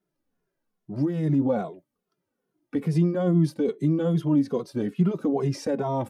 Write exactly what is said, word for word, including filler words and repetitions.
really well, because he knows that he knows what he's got to do. If you look at what he said after